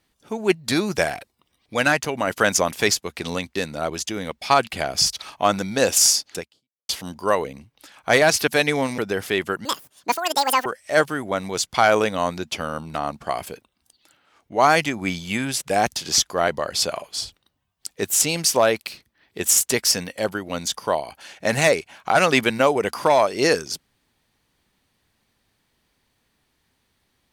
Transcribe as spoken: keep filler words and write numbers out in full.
Who would do that? When I told my friends on Facebook and LinkedIn that I was doing a podcast on the myths that keep us from growing, I asked if anyone were their favorite myth. Before the day was over, everyone was piling on the term nonprofit. Why do we use that to describe ourselves? It seems like it sticks in everyone's craw. And hey, I don't even know what a craw is.